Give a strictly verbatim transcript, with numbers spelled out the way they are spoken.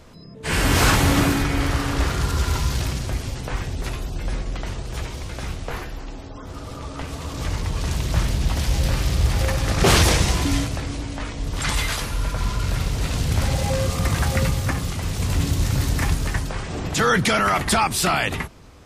Turret gunner up topside.